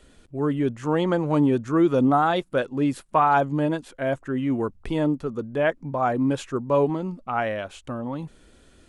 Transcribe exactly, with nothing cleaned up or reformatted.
Were you dreaming when you drew the knife at least five minutes after you were pinned to the deck by Mister Bowman? I asked sternly.